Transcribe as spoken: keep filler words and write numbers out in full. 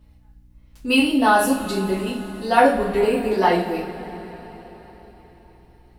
ਮੇਰੀ ਨਾਜ਼ੁਕ ਜਿੰਦੜੀ ਲੜ ਬੁਢੜੇ ਦੇ ਲਾਈ ਵੇ।